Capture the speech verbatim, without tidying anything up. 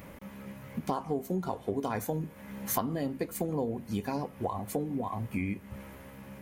八號風球好大風，粉嶺碧豐路而家橫風橫雨